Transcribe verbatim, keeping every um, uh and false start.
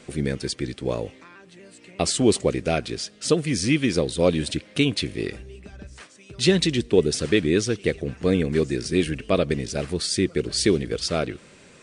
movimento espiritual. As suas qualidades são visíveis aos olhos de quem te vê. Diante de toda essa beleza que acompanha o meu desejo de parabenizar você pelo seu aniversário,